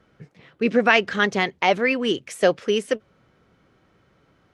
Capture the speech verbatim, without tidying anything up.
We provide content every week, so please subscribe